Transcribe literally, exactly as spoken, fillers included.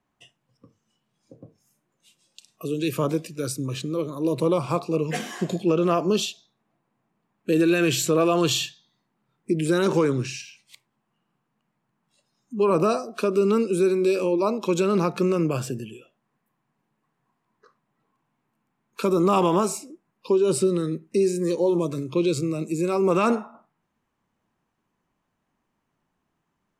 Az önce ifade ettik dersin başında. Bakın Allah Teala hakları, hukukları ne yapmış? Belirlemiş, sıralamış. Bir düzene koymuş. Burada kadının üzerinde olan kocanın hakkından bahsediliyor. Kadın ne yapamaz? Kocasının izni olmadan, kocasından izin almadan